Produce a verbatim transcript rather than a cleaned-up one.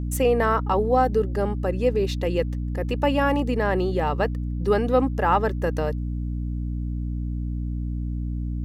सेना औवा दुर्गं पर्यवेष्टयत्, कतिपयानि दिनानि यावत् द्वन्द्वं प्रावर्तत।